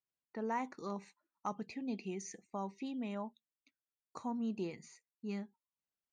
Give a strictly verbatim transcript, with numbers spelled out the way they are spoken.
the lack of opportunities for female comedians in